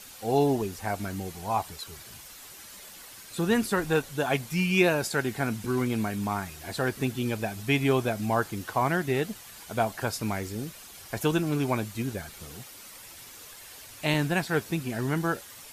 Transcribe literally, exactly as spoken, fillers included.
always have my mobile office with me. So then start the, the idea started kind of brewing in my mind. I started thinking of that video that Mark and Connor did about customizing. I still didn't really want to do that though. And then I started thinking, I remember